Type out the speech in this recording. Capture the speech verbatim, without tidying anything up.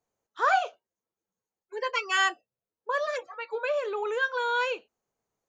เฮ้ย! มึงจะแต่งงาน เมื่อไหร่ ทำไมกูไม่เห็นรู้เรื่องเลย?